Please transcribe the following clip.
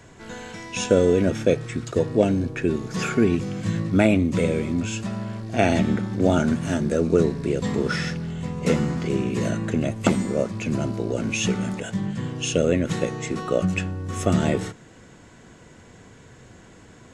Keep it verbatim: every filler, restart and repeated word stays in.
So in effect you've got one, two, three main bearings and one, and there will be a bush in the uh, connecting rod to number one cylinder. So in effect you've got five